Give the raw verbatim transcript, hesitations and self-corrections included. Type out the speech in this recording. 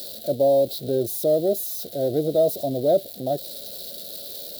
about this service, uh, visit us on the web.